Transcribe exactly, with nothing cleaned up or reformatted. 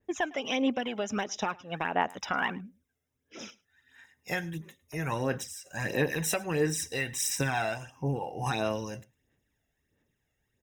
something anybody was much talking about at the time. And, you know, it's, uh, in some ways, it's, uh, while it,